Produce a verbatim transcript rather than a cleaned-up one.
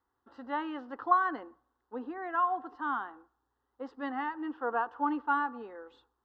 today is declining. We hear it all the time. It's been happening for about twenty-five years.